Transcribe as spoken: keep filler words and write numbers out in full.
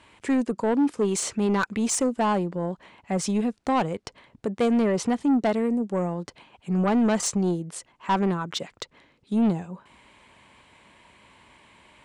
True, the golden fleece may not be so valuable as you have thought it, but then there is nothing better in the world, and one must needs have an object, you know.